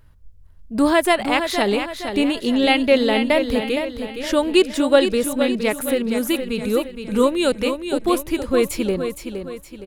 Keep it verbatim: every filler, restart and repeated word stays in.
দুহাজার এক সালে তিনি ইংল্যান্ডের লন্ডন থেকে সঙ্গীত যুগল বেসমেন্ট জ্যাক্সের মিউজিক ভিডিও রোমিওতে উপস্থিত হয়েছিলেন।